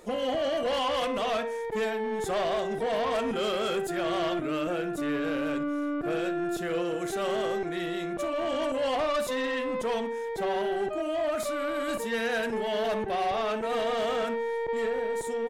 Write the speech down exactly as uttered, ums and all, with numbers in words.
苦我乃天上欢乐降人间，恳求圣灵住我心中，超过世间万般恩。耶稣